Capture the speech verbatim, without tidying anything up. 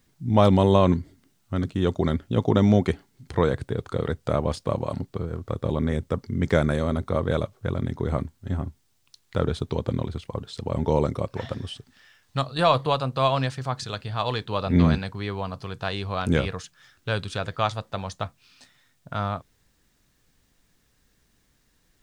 maailmalla on ainakin jokunen, jokunen muukin projekti, jotka yrittää vastaavaa, mutta taitaa olla niin, että mikään ei ole ainakaan vielä, vielä niin kuin ihan, ihan täydessä tuotannollisessa vauhdissa, vai onko ollenkaan tuotannossa? No joo, tuotantoa on, ja Fifaxillakinhan oli tuotantoa mm. ennen kuin viime vuonna tuli tämä I H N-virus, löytyi sieltä kasvattamosta. Uh,